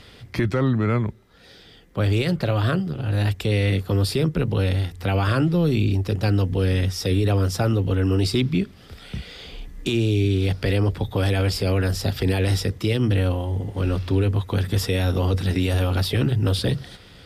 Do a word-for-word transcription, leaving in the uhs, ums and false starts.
¿Qué tal el verano? Pues bien, trabajando. La verdad es que, como siempre, pues trabajando e intentando pues seguir avanzando por el municipio. Y esperemos pues coger a ver si ahora a finales de septiembre o, o en octubre pues coger que sea dos o tres días de vacaciones, no sé.